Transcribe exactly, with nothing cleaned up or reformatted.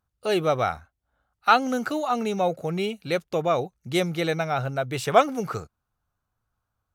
ओइ बाबा, आं नोंखौ आंनि मावख'नि लेपटपआव गेम गेलेनाङा होन्ना बेसेबां बुंखो?